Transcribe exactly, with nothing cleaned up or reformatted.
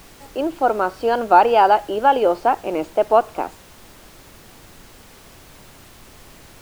Información variada y valiosa en este podcast.